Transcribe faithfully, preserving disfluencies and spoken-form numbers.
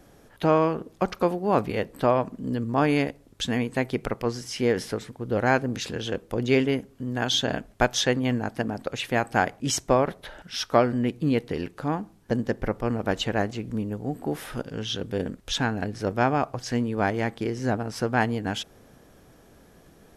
to oczko w głowie, to moje, przynajmniej takie propozycje w stosunku do Rady, myślę, że podzieli nasze patrzenie na temat oświata i sport szkolny i nie tylko. Będę proponować Radzie Gminy Łuków, żeby przeanalizowała, oceniła, jakie jest zaawansowanie nasze